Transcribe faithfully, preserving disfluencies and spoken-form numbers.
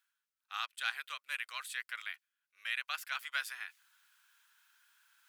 آپ چاہیں تو اپنے ریکارڈز چیک کر لیں، میرے پاس کافی پیسے ہیں۔